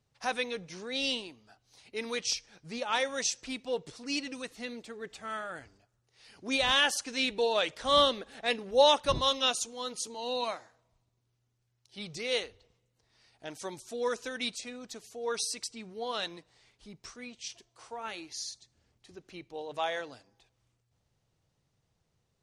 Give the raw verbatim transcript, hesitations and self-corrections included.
having a dream in which the Irish people pleaded with him to return. We ask thee, boy, come and walk among us once more. He did. And from four thirty-two to four sixty-one, he preached Christ to the people of Ireland.